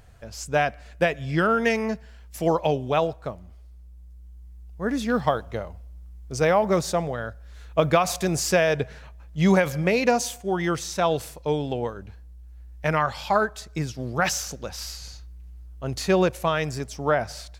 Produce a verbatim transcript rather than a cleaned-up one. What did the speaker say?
that, that yearning for a welcome. Where does your heart go? Because they all go somewhere. Augustine said, "You have made us for yourself, O Lord, and our heart is restless until it finds its rest.